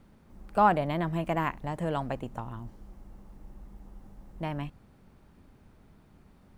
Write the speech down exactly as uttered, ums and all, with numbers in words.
ก็เดี๋ยวแนะนำให้ก็ได้แล้วเธอลองไปติดต่อเอาได้ไหม